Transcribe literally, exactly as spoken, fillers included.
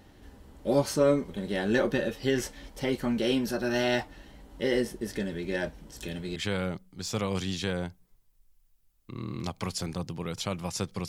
Awesome. We're going to get a little bit of his take on games out of there. It is, it's going to be good. It's going to be good. Takže by se dalo říct, že na procenta to bude třeba dvacet procent